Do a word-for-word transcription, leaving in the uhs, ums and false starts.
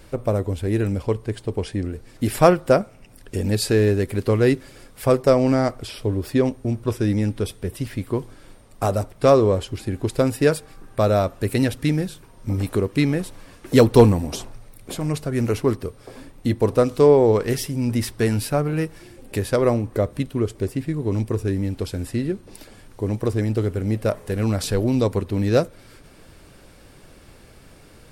para conseguir el mejor texto posible. Y falta, en ese decreto ley, falta una solución, un procedimiento específico adaptado a sus circunstancias para pequeñas pymes, micropymes y autónomos. Eso no está bien resuelto y, por tanto, es indispensable que se abra un capítulo específico con un procedimiento sencillo, con un procedimiento que permita tener una segunda oportunidad.